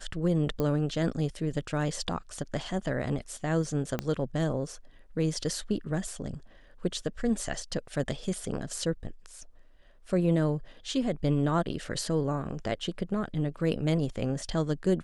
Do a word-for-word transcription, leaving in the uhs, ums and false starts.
soft wind blowing gently through the dry stalks of the heather and its thousands of little bells raised a sweet rustling, which the princess took for the hissing of serpents. For, you know, she had been naughty for so long that she could not in a great many things tell the good